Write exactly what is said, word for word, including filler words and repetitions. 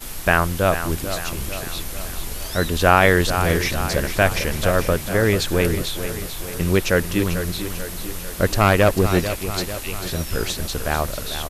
bound up with these changes. Our desires, emotions, and affections are but various ways in which our doings are tied up with the things and persons about us.